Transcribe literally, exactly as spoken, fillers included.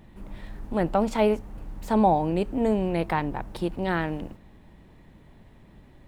เหมือนต้องใช้สมองนิดนึงในการแบบคิดงาน